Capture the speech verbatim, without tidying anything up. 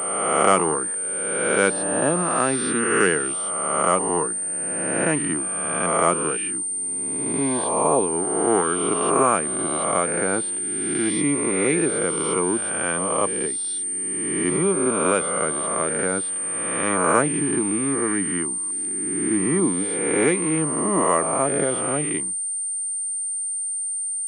dot org. That's M I C prayers dot org. Thank you. God bless you. Please follow or subscribe to this podcast to receive the latest episodes and updates. If you have been blessed by this podcast, I invite you to leave a review. Reviews greatly improve our podcast ranking.